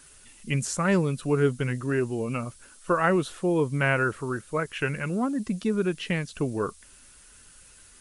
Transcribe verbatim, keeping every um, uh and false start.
In silence would have been agreeable enough, for I was full of matter for reflection, and wanted to give it a chance to work.